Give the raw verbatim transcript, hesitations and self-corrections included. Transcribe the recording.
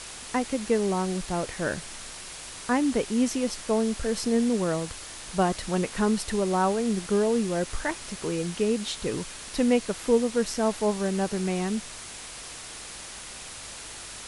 I could get along without her. I'm the easiest going person in the world, but when it comes to allowing the girl you are practically engaged to to make a fool of herself over another man,